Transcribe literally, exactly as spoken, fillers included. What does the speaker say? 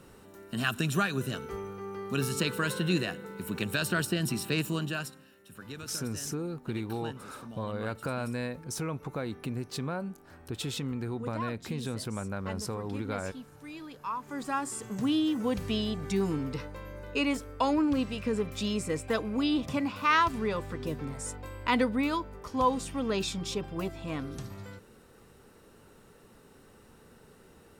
and have things right with him. What does it take for us to do that? If we confess our sins, he's faithful and just to forgive us our sins. 그리고 어, 약간의 슬럼프가 있긴 했지만 또 칠십 년대 후반에 퀸시 존스를 만나면서 우리가 offers us, we would be doomed. It is only because of Jesus that we can have real forgiveness and a real close relationship with him.